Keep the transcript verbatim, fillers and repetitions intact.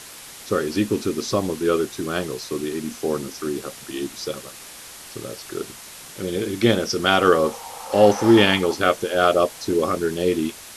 sorry, is equal to the sum of the other two angles. So the eighty-four and the three have to be eighty-seven. So that's good. I mean, again, it's a matter of all three angles have to add up to one hundred eighty,